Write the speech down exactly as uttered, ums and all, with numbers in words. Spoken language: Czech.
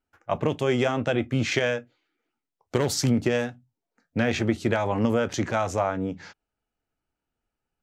A proto Jan tady píše, prosím tě, ne, že bych ti dával nové přikázání,